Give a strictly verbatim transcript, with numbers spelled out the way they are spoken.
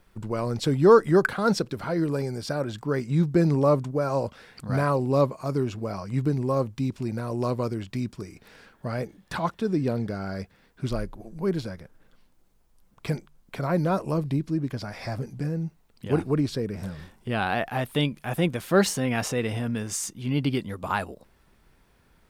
well. And so your your concept of how you're laying this out is great. You've been loved well, right. Now love others well. You've been loved deeply, now love others deeply, right? Talk to the young guy who's like, wait a second, can can I not love deeply because I haven't been? Yeah. What, what do you say to him? Yeah, I, I think I think the first thing I say to him is you need to get in your Bible.